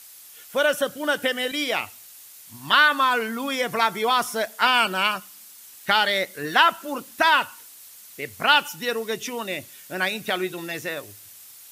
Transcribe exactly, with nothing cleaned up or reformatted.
fără să pună temelia. Mama lui evlavioasă, Ana, care l-a purtat pe braț de rugăciune înaintea lui Dumnezeu.